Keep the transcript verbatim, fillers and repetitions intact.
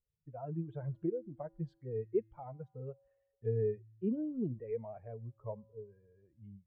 sit eget liv, så han spillede den faktisk øh, et par andre steder, øh, inden Mine Damer og Herrer udkom øh, i